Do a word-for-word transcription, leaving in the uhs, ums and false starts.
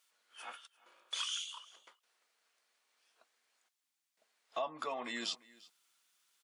I'm going to use